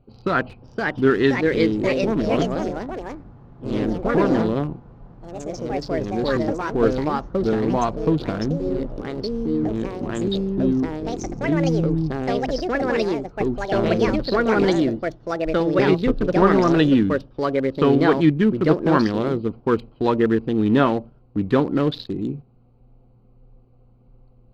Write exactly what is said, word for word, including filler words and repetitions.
Such, such, there is, such, there is there a formula, formula, formula, and the formula, and this is of course the law of the law of cosine, minus two, minus two, that's the formula I'm going to use. So what you do for the formula, of course, plug everything in. So what you do for the formula I'm going to use, of course, plug everything we know. So what you do for the formula is, of course, plug everything we know. We don't know C.